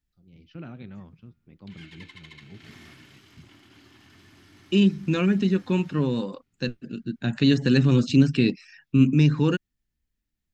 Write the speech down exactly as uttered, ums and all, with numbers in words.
Sony ahí. Yo la verdad que no, yo me compro el teléfono que me gusta. Y normalmente yo compro te- aquellos teléfonos chinos que m- mejor